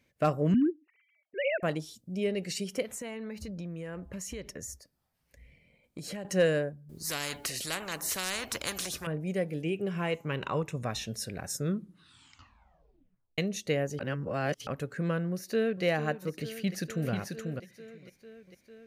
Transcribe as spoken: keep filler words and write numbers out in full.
Warum? Weil ich dir eine Geschichte erzählen möchte, die mir passiert ist. Ich hatte seit langer Zeit endlich mal wieder Gelegenheit, mein Auto waschen zu lassen. Ein Mensch, der sich um ein Auto kümmern musste, der hat wirklich viel zu tun gehabt.